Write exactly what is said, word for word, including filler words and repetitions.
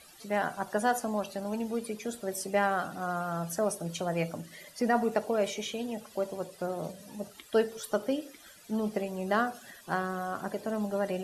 Себя отказаться можете, но вы не будете чувствовать себя э, целостным человеком. Всегда будет такое ощущение какой-то вот, э, вот той пустоты внутренней, да, э, о которой мы говорили.